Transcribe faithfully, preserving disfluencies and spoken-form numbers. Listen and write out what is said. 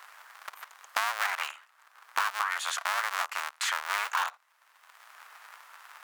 Already, Bob Myers is already looking to re-up.